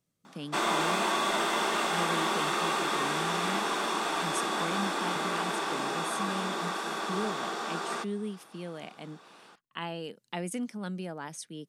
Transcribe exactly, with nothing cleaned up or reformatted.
Thank you. I really thank you for being here and supporting the podcast and listening. I feel it. I truly feel it. And I I was in Colombia last week